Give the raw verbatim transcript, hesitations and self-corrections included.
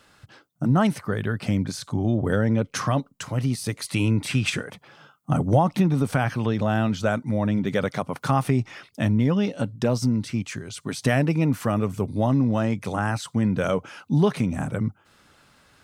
A ninth grader came to school wearing a Trump twenty sixteen t-shirt. I walked into the faculty lounge that morning to get a cup of coffee, and nearly a dozen teachers were standing in front of the one-way glass window looking at him.